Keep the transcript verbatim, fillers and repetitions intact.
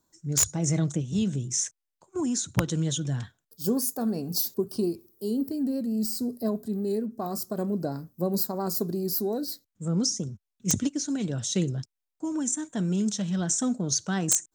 Meus pais eram terríveis. Como isso pode me ajudar? Justamente, porque entender isso é o primeiro passo para mudar. Vamos falar sobre isso hoje? Vamos sim. Explique isso melhor, Sheila. Como exatamente a relação com os pais